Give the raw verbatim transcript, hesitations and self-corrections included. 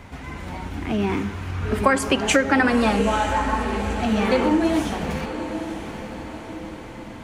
Ayan. Of course, picture ko naman yan. Ayan.